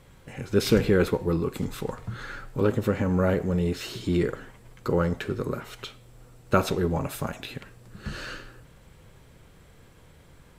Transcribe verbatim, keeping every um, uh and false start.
This right here is what we're looking for. We're looking for him right when he's here, going to the left. That's what we want to find here.